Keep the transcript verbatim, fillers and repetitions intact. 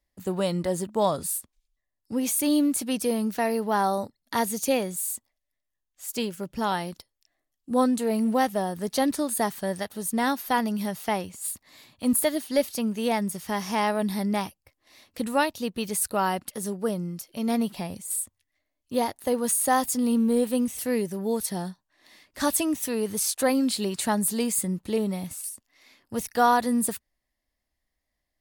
the wind as it was. "We seem to be doing very well as it is," Steve replied, wondering whether the gentle zephyr that was now fanning her face, instead of lifting the ends of her hair on her neck, could rightly be described as a wind in any case. Yet they were certainly moving through the water, cutting through the strangely translucent blueness, with gardens of